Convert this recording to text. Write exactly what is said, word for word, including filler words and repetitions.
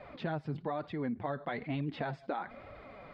Chess is brought to you in part by aim chess dot com.